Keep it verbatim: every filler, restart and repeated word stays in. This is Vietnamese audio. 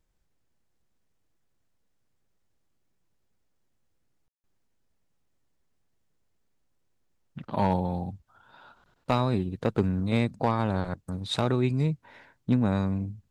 Ồ, tao thì tao từng nghe qua là Shadow Inc ấy, nhưng mà